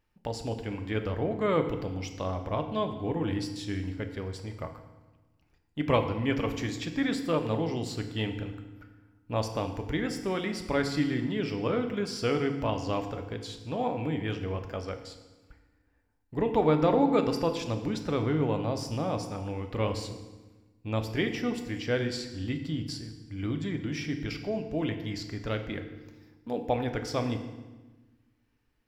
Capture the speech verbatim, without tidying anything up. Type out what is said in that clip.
Посмотрим, где дорога, потому что обратно в гору лезть не хотелось никак. И правда, метров через четыреста обнаружился кемпинг. Нас там поприветствовали и спросили, не желают ли сэры позавтракать, но мы вежливо отказались. Грунтовая дорога достаточно быстро вывела нас на основную трассу. Навстречу встречались ликийцы, люди, идущие пешком по ликийской тропе. Ну, по мне так сомнительно.